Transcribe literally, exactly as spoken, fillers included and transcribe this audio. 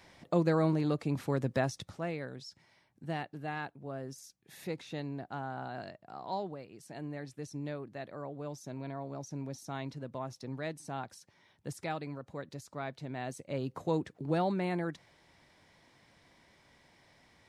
oh, they're only looking for the best players, that that was fiction uh, always. And there's this note that Earl Wilson, when Earl Wilson was signed to the Boston Red Sox, the scouting report described him as a, quote, well-mannered